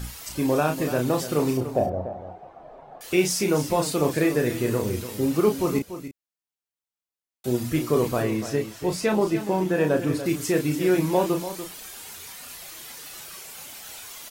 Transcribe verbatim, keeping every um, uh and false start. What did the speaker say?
stimolate dal nostro ministero. Essi non possono credere che noi, un gruppo di un piccolo paese, possiamo diffondere la giustizia di Dio in modo